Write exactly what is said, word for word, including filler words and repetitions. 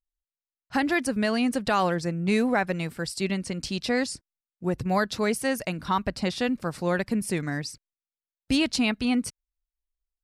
Hundreds of millions of dollars in new revenue for students and teachers, with more choices and competition for Florida consumers. Be a champion today.